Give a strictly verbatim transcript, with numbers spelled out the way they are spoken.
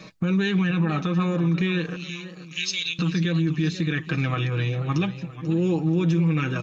मैंने भाई एक महीना पढ़ाता था और उनके ऐसा हो जाता था कि अब यूपीएससी क्रैक करने वाली हो रही है, मतलब वो वो जुनून आ